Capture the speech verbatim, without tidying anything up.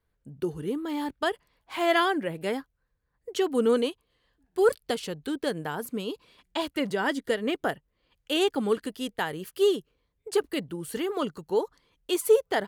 دوہرے معیار پر حیران رہ گیا جب انہوں نے پرتشدد انداز میں احتجاج کرنے پر ایک ملک کی تعریف کی جبکہ دوسرے ملک کو اسی طرح